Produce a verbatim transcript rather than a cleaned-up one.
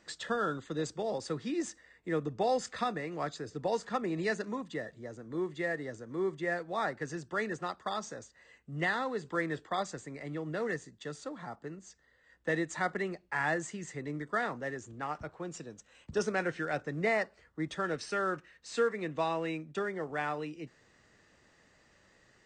turn for this ball. So he's, you know, the ball's coming. Watch this. The ball's coming and he hasn't moved yet. He hasn't moved yet. He hasn't moved yet. Why? Because his brain is not processed. Now his brain is processing, and you'll notice it just so happens that it's happening as he's hitting the ground. That is not a coincidence. It doesn't matter if you're at the net, return of serve, serving and volleying, during a rally. It